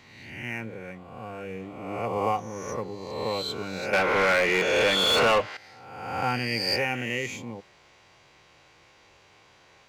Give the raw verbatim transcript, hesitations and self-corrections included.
and I have a lot more trouble with crosswinds that variety of things. So on an examination